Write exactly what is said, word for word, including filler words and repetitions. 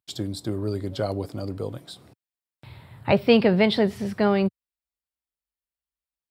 students do a really good job with in other buildings. I think eventually this is going